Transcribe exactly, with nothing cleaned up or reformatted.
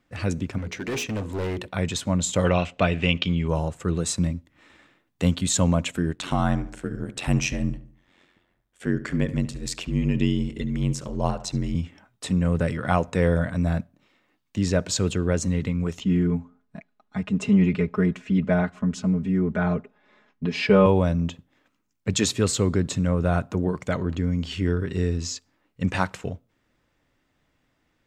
has become a tradition of late, I just want to start off by thanking you all for listening. Thank you so much for your time, for your attention, for your commitment to this community. It means a lot to me to know that you're out there and that these episodes are resonating with you. I continue to get great feedback from some of you about the show, and it just feels so good to know that the work that we're doing here is impactful.